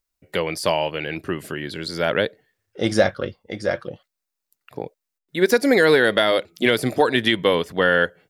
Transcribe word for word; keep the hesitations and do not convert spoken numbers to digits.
go and solve and improve for users. Is that right? Exactly. Exactly. Cool. You had said something earlier about, you know, it's important to do both, where